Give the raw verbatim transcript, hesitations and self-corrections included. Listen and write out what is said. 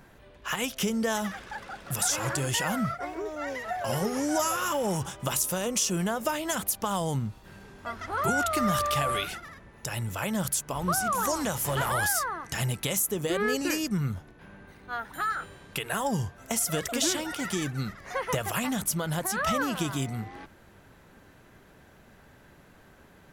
Hi Kinder, was schaut ihr euch an? Oh wow, was für ein schöner Weihnachtsbaum. Gut gemacht, Carrie. Dein Weihnachtsbaum sieht wundervoll aus. Deine Gäste werden ihn lieben. Genau, es wird Geschenke geben. Der Weihnachtsmann hat sie Penny gegeben.